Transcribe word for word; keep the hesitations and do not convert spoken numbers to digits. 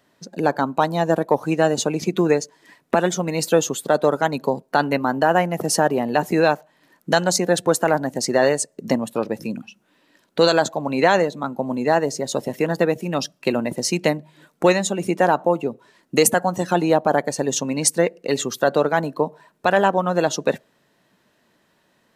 la campaña de recogida de solicitudes para el suministro de sustrato orgánico tan demandada y necesaria en la ciudad, dando así respuesta a las necesidades de nuestros vecinos. Todas las comunidades, mancomunidades y asociaciones de vecinos que lo necesiten pueden solicitar apoyo de esta concejalía para que se les suministre el sustrato orgánico para el abono de la superficie